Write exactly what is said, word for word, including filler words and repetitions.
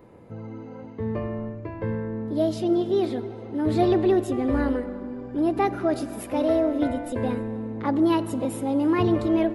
Я еще не вижу, но уже люблю тебя, мама. Мне так хочется скорее увидеть тебя, обнять тебя своими маленькими руками.